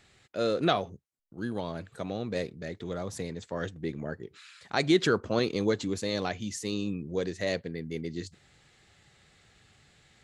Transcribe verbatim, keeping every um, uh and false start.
Uh, no, rewind. Come on back, back to what I was saying as far as the big market. I get your point in what you were saying. Like he's seen what is happening, and then it just